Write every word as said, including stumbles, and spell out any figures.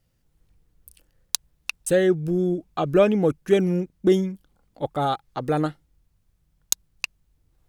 Saibu ablauni mo cuenu kpeing oka ablana.